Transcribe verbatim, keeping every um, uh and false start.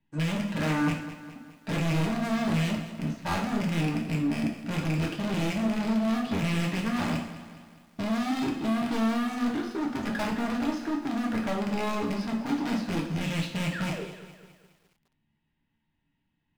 né, para melhorar, né, os padrões de produto aqui mesmo, melhorar aqui, né, regional. E, enfim, outras frutas, acaba tendo outras frutas, né, por causa do, do circuito das frutas, a gente tem aqui